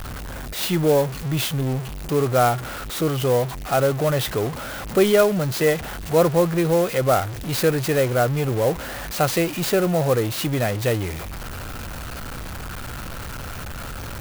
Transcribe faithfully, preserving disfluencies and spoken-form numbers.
शिव, विष्णु, दुर्गा, सूर्य आरो गणेशखौ बैयाव मोनसे गर्भगृह एबा इसोर जिरायग्रा मिरुआव सासे इसोर महरै सिबिनाय जायो।